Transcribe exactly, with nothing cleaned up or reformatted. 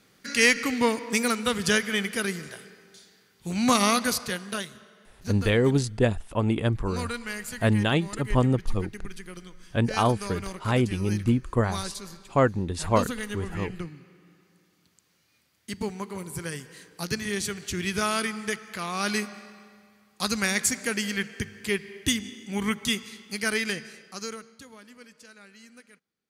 And there was death on the emperor, and night upon the pope, and Alfred, hiding in deep grass, hardened his heart with hope.